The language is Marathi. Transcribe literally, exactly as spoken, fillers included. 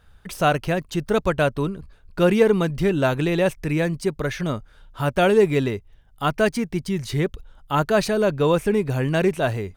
सारख्या चित्रपटातून करिअरमध्ये लागलेल्या स्त्रियांचे प्रश्न हाताळले गेले, आताची तिची झेप आकाशाला गवसणी घालणारीच आहे.